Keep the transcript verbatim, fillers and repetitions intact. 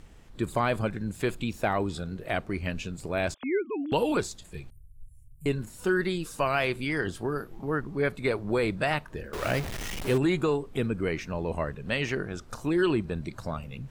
to five hundred fifty thousand apprehensions last year, the lowest figure in thirty-five years. We're, we're, we have to get way back there, right? Illegal immigration, although hard to measure, has clearly been declining.